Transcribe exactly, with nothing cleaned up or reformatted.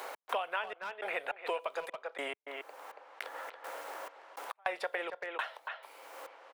ก่อนหน้านี้ยังเห็นตัวปกติปกติใครจะไปรู้